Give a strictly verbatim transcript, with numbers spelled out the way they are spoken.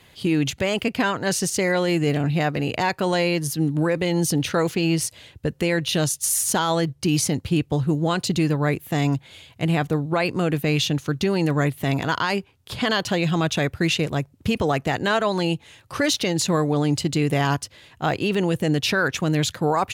huge bank account necessarily. They don't have any accolades and ribbons and trophies, but they're just solid, decent people who want to do the right thing and have the right motivation for doing the right thing. And I cannot tell you how much I appreciate like people like that. Not only Christians who are willing to do that, uh, even within the church when there's corruption